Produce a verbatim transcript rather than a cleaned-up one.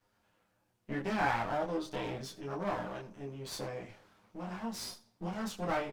your dad all those days in a row, and, and you say, what else? What else would I